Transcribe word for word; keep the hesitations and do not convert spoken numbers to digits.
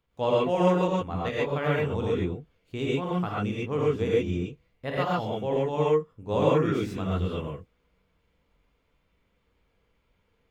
কল্পৰ লগত মাতে কথাৰে নহলেও সেইখন শান্তিনিধৰ জোৰেদি এটা সম্পৰ্কৰ গঢ় লৈছিল মানুহজনৰ।